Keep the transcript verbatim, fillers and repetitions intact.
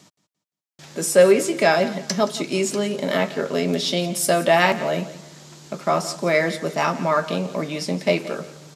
The Sew Easy Guide helps you easily and accurately machine sew diagonally across squares without marking or using paper.